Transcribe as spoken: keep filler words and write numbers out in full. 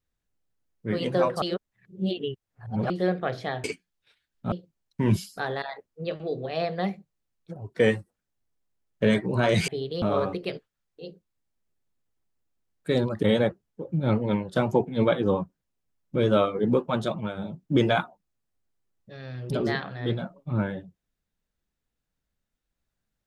Người tôi khó nghĩ người tôi phải trả ừ. Bảo là nhiệm vụ của em đấy. Ok, cái này cũng hay. Phí đi rồi à. Tiết kiệm. Ok, mà thế này cũng là trang phục như vậy rồi. Bây giờ cái bước quan trọng là biên đạo. Ừ, biên đạo này. Biên đạo này.